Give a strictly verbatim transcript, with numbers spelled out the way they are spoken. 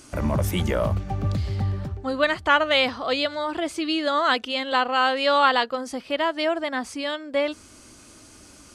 Morcillo. Muy buenas tardes. Hoy hemos recibido aquí en la radio a la consejera de Ordenación del